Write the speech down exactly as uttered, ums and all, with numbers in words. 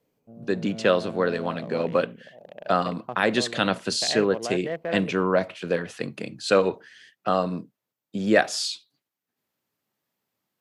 the details of where they want to go, but um, I just kind of facilitate and direct their thinking. So, um, yes,